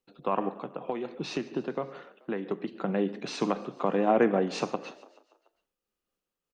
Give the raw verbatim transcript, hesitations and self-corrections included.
arvukate hoiatussiltidega leidub ikka neid, kes suletud karjääri väisavad.